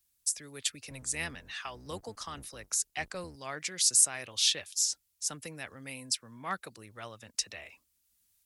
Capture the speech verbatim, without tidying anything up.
through which we can examine how local conflicts echo larger societal shifts, something that remains remarkably relevant today.